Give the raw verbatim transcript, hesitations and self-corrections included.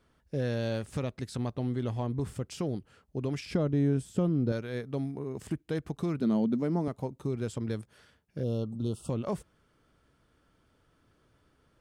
Eh, för att, liksom, att de ville ha en buffertzon. Och de körde ju sönder. Eh, de flyttade ju på kurderna. Och det var ju många kurder som blev, eh, blev full upp.